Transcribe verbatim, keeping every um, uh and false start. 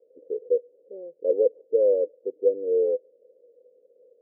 So, yeah. Like, what's the, the general